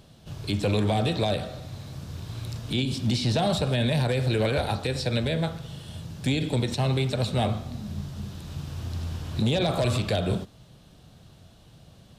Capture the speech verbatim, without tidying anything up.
I telur badit lah ya. I di sisang sernene hari festival atlet sernene mak tuir kompetisi internasional. Nia la qualificado.